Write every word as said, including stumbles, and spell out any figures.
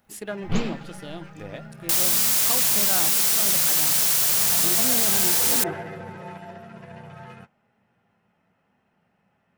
X라는 게임이 없었어요. 네. 그래서 파우페가 플스방에서 가장 생명을 하는 게임이에요.